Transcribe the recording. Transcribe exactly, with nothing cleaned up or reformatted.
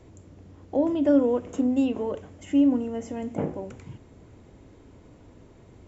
Old Middle Road Killiney Road Sri Muneeswaran Temple